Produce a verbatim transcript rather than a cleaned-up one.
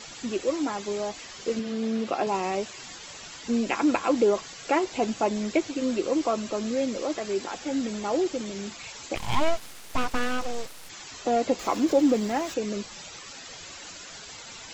giữa mà vừa um, gọi là đảm bảo được các thành phần chất dinh dưỡng còn còn nguyên nữa. Tại vì bản thân mình nấu thì mình sẽ ta ta uh, thực phẩm của mình á thì mình